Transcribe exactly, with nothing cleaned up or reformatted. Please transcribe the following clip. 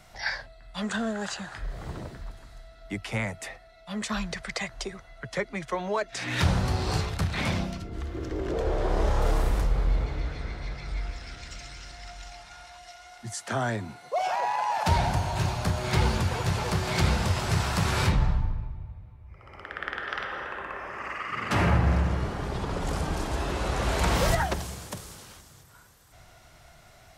I'm coming with you. You can't. I'm trying to protect you. Protect me from what? It's time.